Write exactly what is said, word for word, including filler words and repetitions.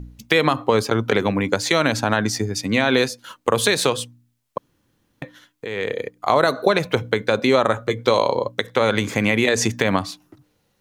temas, puede ser telecomunicaciones, análisis de señales, procesos. Eh, ahora, ¿cuál es tu expectativa respecto, respecto a la ingeniería de sistemas?